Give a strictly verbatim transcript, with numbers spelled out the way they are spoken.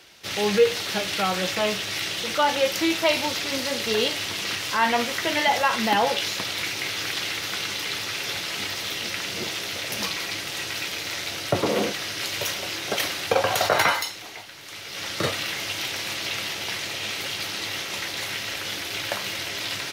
or rich cake rather. So we've got here two tablespoons of ghee, and I'm just going to let that melt.